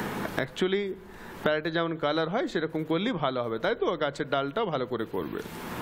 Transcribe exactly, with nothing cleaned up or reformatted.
Actually প্যারেটে যেমন colour হয় সেরকম করলেই ভালো হবে, তাই তো? গাছের ডালটাও ভালো করে করবে।